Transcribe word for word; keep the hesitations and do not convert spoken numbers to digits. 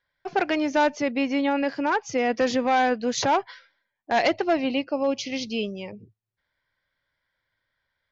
Организации Объединенных Наций — это живая душа этого великого учреждения.